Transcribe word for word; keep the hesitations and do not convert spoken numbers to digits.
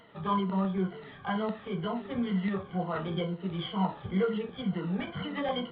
dans les banlieues, annoncer dans ces mesures pour l'égalité des chances l'objectif de maîtriser la lecture.